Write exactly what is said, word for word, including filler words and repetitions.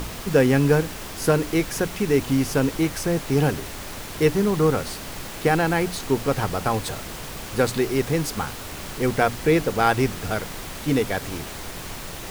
The younger सन् एकसट्ठीदेखि सन् एक सय तेह्रले एथेनोडोरस क्यानानाइट्सको कथा बताउँछ, जसले एथेन्समा एउटा प्रेतबाधित घर किनेका थिए।